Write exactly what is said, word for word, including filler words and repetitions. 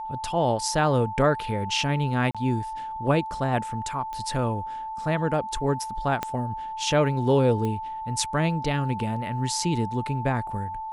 A tall, sallow, dark-haired, shining-eyed youth, white-clad from top to toe, clambered up towards the platform, shouting loyally, and sprang down again and receded, looking backward.